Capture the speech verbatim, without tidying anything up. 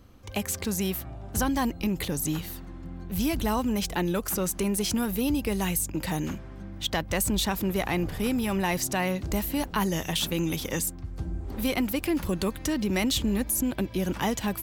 exklusiv, sondern inklusiv. Wir glauben nicht an Luxus, den sich nur wenige leisten können. Stattdessen schaffen wir einen Premium-Lifestyle, der für alle erschwinglich ist. Wir entwickeln Produkte, die Menschen nützen und ihren Alltag